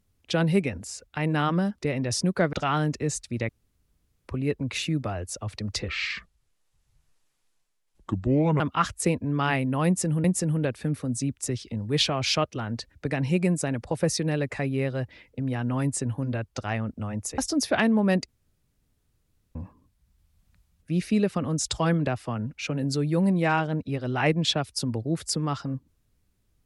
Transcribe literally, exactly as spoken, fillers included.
John Higgins, ein Name, der in der Snookerwelt strahlend ist wie der polierten Cueballs auf dem Tisch. Geboren am achtzehnten Mai neunzehnhundertfünfundsiebzig in Wishaw, Schottland, begann Higgins seine professionelle Karriere im Jahr neunzehnhundertdreiundneunzig. Lasst uns für einen Moment. Wie viele von uns träumen davon, schon in so jungen Jahren ihre Leidenschaft zum Beruf zu machen?